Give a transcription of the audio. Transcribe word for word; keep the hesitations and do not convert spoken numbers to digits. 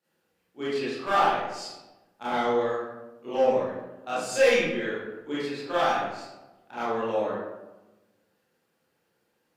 which is Christ our Lord. A Savior, which is Christ our Lord.